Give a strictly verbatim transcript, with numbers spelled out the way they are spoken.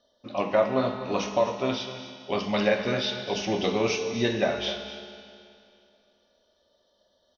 el cable, les portes, les malletes, els flotadors i el llaç.